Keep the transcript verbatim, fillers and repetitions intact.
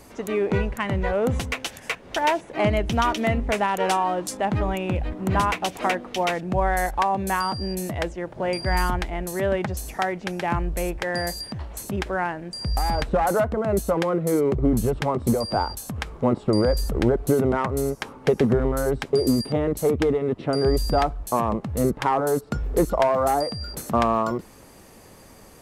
to do any kind of nose press, and it's not meant for that at all. It's definitely not a park board, more all mountain as your playground and really just charging down Baker steep runs. Uh, so I'd recommend someone who, who just wants to go fast, wants to rip, rip through the mountain, hit the groomers. It, you can take it into chundery stuff. Um, in powders, it's all right. Um,